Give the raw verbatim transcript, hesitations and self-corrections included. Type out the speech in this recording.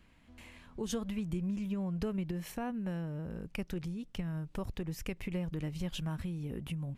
Aujourd'hui, des millions d'hommes et de femmes euh, catholiques euh, portent le scapulaire de la Vierge Marie euh, du Mont